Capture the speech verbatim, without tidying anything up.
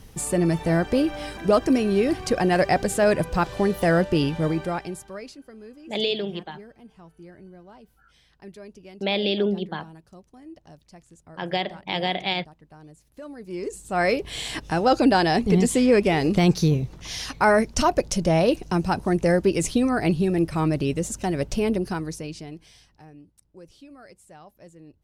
Cinema Therapy, welcoming you to another episode of Popcorn Therapy, where we draw inspiration from movies to be happier and healthier in real life. I'm joined again today by Doctor Donna Copeland of Texas Art Agar, agar, Doctor Donna's Film Reviews. Sorry. Uh, welcome, Donna. Good to see you again. Thank you. Our topic today on Popcorn Therapy is humor and human comedy. This is kind of a tandem conversation. Um, with humor itself as an